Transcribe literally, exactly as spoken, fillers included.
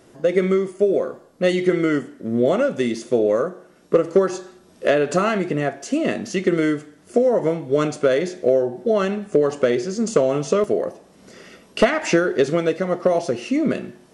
they can move four. Now you can move one of these four, but of course at a time you can have ten. So you can move four of them one space, or one four spaces, and so on and so forth. Capture is when they come across a human.